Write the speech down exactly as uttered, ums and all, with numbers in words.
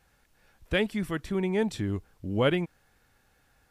Thank you for tuning into Wedding